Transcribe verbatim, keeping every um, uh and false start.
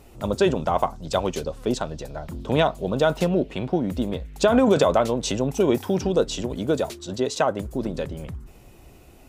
那么这种打法你将会觉得非常的简单。同样，我们将天幕平铺于地面，将六个角当中其中最为突出的其中一个角直接下钉固定在地面。